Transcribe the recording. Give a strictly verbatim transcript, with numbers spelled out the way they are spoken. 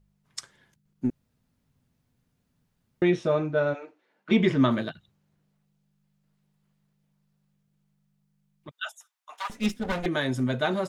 Sondern Riebisselmarmelade. Und das, und das isst du dann gemeinsam, weil dann hast